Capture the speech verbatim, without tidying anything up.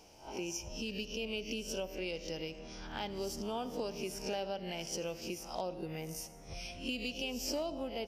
He became a teacher of rhetoric and was known for his clever nature of his arguments. He became so good at